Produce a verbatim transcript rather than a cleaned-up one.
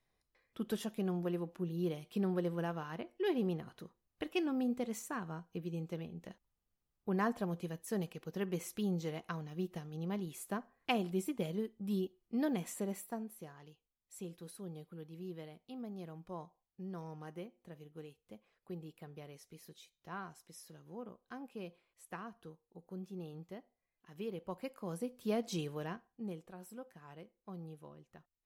Tutto ciò che non volevo pulire, che non volevo lavare, l'ho eliminato, perché non mi interessava, evidentemente. Un'altra motivazione che potrebbe spingere a una vita minimalista è il desiderio di non essere stanziali. Se il tuo sogno è quello di vivere in maniera un po' nomade, tra virgolette, quindi cambiare spesso città, spesso lavoro, anche stato o continente, avere poche cose ti agevola nel traslocare ogni volta.